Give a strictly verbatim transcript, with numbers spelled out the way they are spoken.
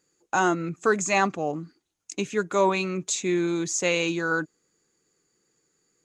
Um, for example, if you're going to say you're